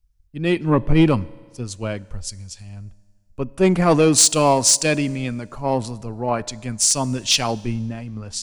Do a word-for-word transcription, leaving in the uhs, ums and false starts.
You needn't repeat 'em, says Wegg, pressing his hand. But think how those stars steady me in the cause of the right against some that shall be nameless.